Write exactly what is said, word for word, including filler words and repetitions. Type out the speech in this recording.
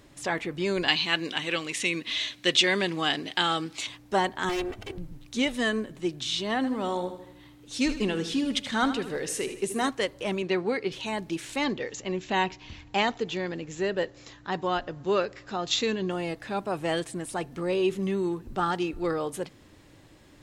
Star Tribune. I hadn't. I had only seen the German one, um, but I'm given the general. You know, the huge controversy is not that, I mean, there were, it had defenders. And in fact, at the German exhibit, I bought a book called Schöne neue Körperwelten. It's like Brave New Body Worlds that